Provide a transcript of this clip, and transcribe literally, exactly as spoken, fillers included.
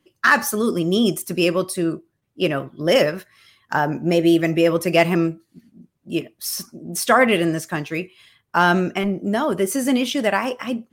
absolutely needs to be able to, you know, live, um, maybe even be able to get him, you know, s- started in this country. Um, and no, this is an issue that I, I